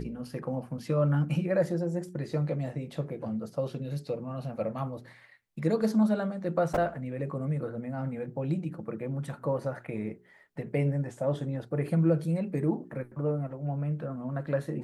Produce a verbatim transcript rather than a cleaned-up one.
si no sé cómo funcionan. Y gracias a esa expresión que me has dicho, que cuando Estados Unidos estornuda nos enfermamos. Y creo que eso no solamente pasa a nivel económico, también a nivel político, porque hay muchas cosas que dependen de Estados Unidos. Por ejemplo, aquí en el Perú, recuerdo en algún momento en una clase de